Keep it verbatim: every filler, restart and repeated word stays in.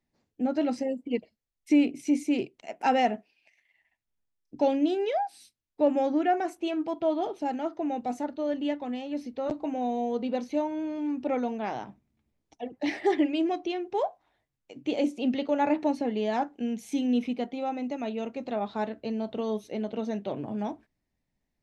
No te lo sé decir. Sí, sí, sí. Eh, A ver, con niños, como dura más tiempo todo, o sea, no es como pasar todo el día con ellos y todo es como diversión prolongada. Al, al mismo tiempo, ti- es- implica una responsabilidad mm, significativamente mayor que trabajar en otros, en otros entornos, ¿no?